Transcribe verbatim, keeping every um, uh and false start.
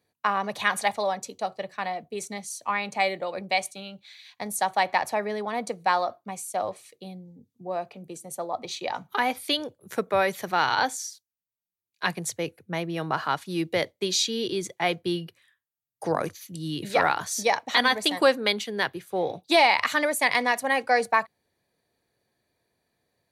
um, accounts that I follow on TikTok that are kind of business orientated or investing and stuff like that. So I really want to develop myself in work and business a lot this year. I think for both of us, I can speak maybe on behalf of you, but this year is a big growth year for yeah, us. Yeah, one hundred percent. And I think we've mentioned that before. Yeah, one hundred percent. And that's when it goes back